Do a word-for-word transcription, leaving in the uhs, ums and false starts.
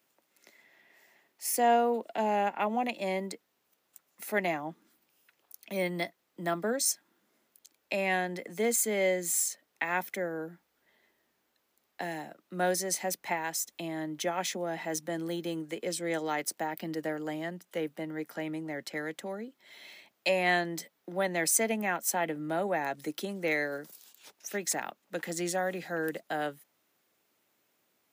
So uh, I want to end for now in Numbers. And this is after uh, Moses has passed and Joshua has been leading the Israelites back into their land. They've been reclaiming their territory. And when they're sitting outside of Moab, the king there freaks out because he's already heard of